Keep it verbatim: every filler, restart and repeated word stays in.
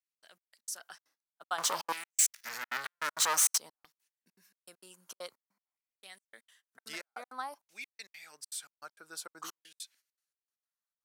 a, a bunch of haze, and just, you know, maybe get cancer from yeah, it in life. We've inhaled so much of this over the years.